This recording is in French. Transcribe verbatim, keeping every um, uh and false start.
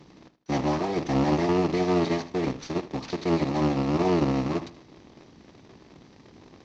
Lavorare dannatamente devono esercitare pour soutenir l'amendement numéro